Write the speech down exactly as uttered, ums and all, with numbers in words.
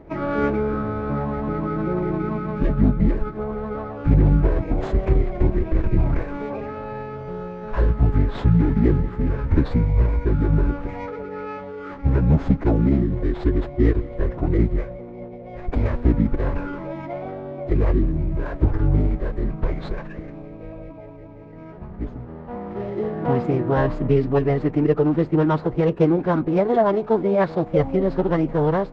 La lluvia inunda el secreto de la ignorancia. Algo de señoreancia resigna la llamada. Una música humilde se despierta con ella, que hace vibrar el alma dormida del paisaje. Pues igual, veis, vuelve en septiembre con un festival más social que nunca, ampliar el abanico de asociaciones organizadoras